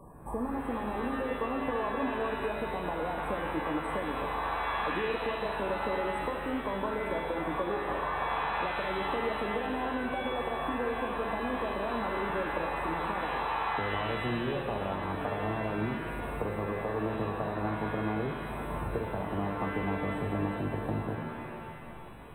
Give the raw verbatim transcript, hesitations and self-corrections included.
Con una semana libre con un juego abrumador que hace tambalearse al equipo más sólido. Ayer cuatro a cero sobre el Sporting con goles de auténtico lujo. La trayectoria azulgrana ha aumentado el atractivo y su enfrentamiento al Real Madrid del próximo sábado. Pero ahora es un día para, para ganar a mí, pero sobre todo yo creo para ganar contra Madrid, pero para ganar el campeonato, eso es lo más importante.